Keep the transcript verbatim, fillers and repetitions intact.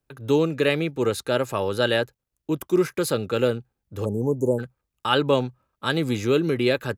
दोन ग्रॅमी पुरस्कार फावो जाल्यात उत्कृश्ट संकलन, ध्वनीमुद्रण, आल्बम आनी व्हिज्युअल मिडिया खातीर.